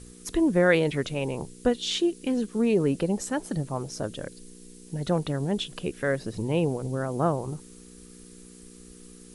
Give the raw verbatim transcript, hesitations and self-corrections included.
It's been very entertaining, but she is really getting sensitive on the subject, and I don't dare mention Kate Ferris's name when we're alone.